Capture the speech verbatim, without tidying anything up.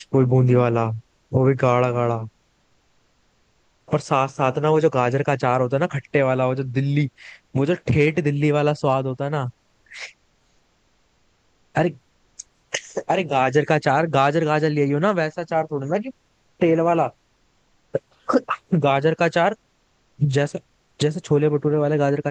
कोई बूंदी वाला, वो भी गाढ़ा गाढ़ा। और साथ साथ ना वो जो गाजर का अचार होता है ना, खट्टे वाला, वो जो दिल्ली, वो जो ठेठ दिल्ली वाला स्वाद होता है ना। अरे, अरे गाजर का अचार, गाजर गाजर ले आइयो ना, वैसा अचार थोड़ी ना कि तेल वाला। गाजर का अचार, जैसे जैसे छोले भटूरे वाले गाजर का